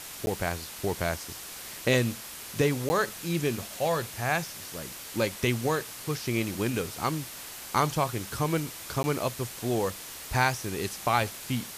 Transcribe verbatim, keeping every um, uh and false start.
four passes, four passes. And they weren't even hard passes. Like like they weren't pushing any windows. I'm I'm talking coming coming up the floor, passing it. It's five feet